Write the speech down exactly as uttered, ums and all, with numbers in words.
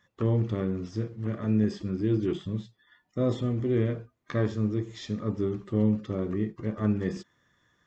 doğum tarihinizi ve anne isminizi yazıyorsunuz. Daha sonra buraya karşınızdaki kişinin adı, doğum tarihi ve anne ismi